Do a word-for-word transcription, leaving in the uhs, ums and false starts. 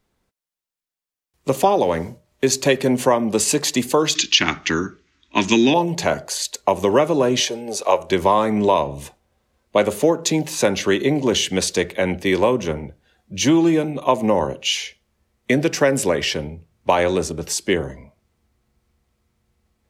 The following is taken from the sixty-first chapter of the long text of the Revelations of Divine Love by the fourteenth century English mystic and theologian Julian of Norwich, in the translation by Elizabeth Spearing.